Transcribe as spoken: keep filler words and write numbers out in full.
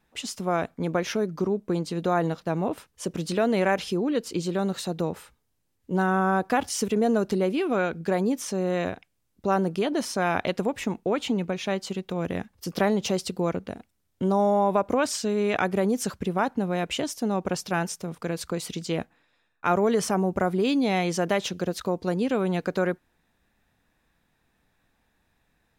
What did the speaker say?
общество небольшой группы индивидуальных домов с определенной иерархией улиц и зеленых садов. На карте современного Тель-Авива границы плана Гедеса — это, в общем, очень небольшая территория в центральной части города. Но вопросы о границах приватного и общественного пространства в городской среде, о роли самоуправления и задачах городского планирования, которые